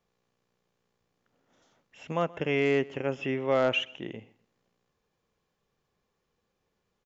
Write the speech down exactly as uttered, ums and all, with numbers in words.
смотреть развивашки